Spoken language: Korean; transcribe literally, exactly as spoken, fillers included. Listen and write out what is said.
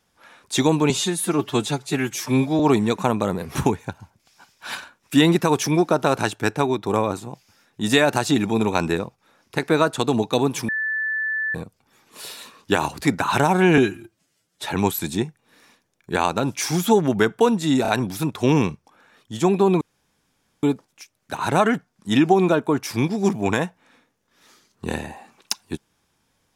직원분이 실수로 도착지를 중국으로 입력하는 바람에 뭐야. 비행기 타고 중국 갔다가 다시 배 타고 돌아와서 이제야 다시 일본으로 간대요. 택배가 저도 못 가본 중국이에요. 야, 어떻게 나라를 잘못 쓰지? 야, 난 주소 뭐 몇 번지 아니 무슨 동 이 정도는 나라를 일본 갈 걸 중국으로 보내? 예.